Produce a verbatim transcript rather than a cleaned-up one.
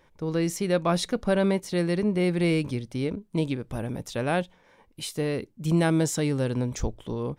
Dolayısıyla başka parametrelerin devreye girdiği, ne gibi parametreler? İşte dinlenme sayılarının çokluğu,